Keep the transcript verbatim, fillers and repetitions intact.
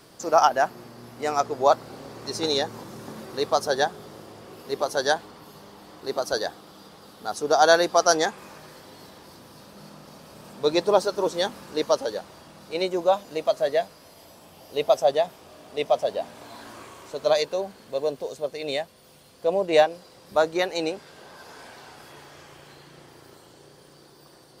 sudah ada yang aku buat di sini ya. Lipat saja, lipat saja, lipat saja. Nah, sudah ada lipatannya. Begitulah seterusnya, lipat saja. Ini juga lipat saja, lipat saja, lipat saja. Setelah itu berbentuk seperti ini ya. Kemudian bagian ini